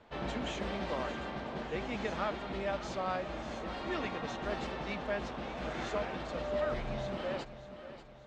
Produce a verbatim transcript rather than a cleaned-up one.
Two shooting guards. They can get hot from the outside. It's really going to stretch the defense and result in some very easy baskets.